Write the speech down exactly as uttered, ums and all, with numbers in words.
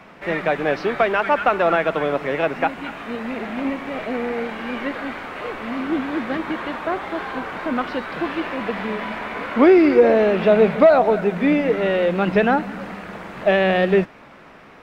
展開でね、心配なさったんではないかと思いますが、いかがですか。Oui, euh, j'avais peur au début et maintenant, euh, les